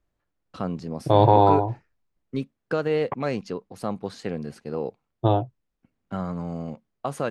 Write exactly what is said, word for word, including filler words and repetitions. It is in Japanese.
感じますね。僕、あ日課で毎日お、お散歩してるんですけど、あ、はい。あのー朝